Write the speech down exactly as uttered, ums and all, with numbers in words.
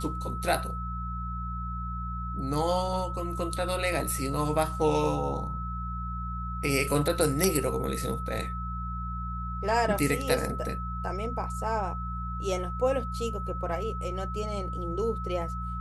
subcontrato. No con contrato legal, sino bajo eh, contrato en negro, como le dicen ustedes, Claro, sí, eso ta- directamente. también pasaba. Y en los pueblos chicos que por ahí eh, no tienen industrias